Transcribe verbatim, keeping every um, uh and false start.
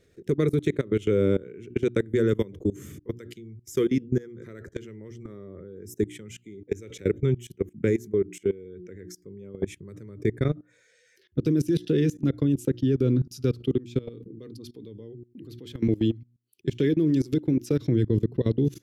To bardzo ciekawe, że, że tak wiele wątków o takim solidnym charakterze można z tej książki zaczerpnąć, czy to baseball, czy tak jak wspomniałeś, matematyka. Natomiast jeszcze jest na koniec taki jeden cytat, który mi się bardzo spodobał. Gosposia mówi: jeszcze jedną niezwykłą cechą jego wykładów